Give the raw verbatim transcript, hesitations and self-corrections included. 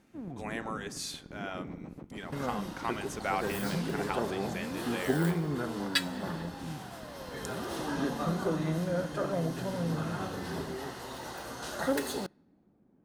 glamorous, um, you know, com comments about him and kind of how things ended there. And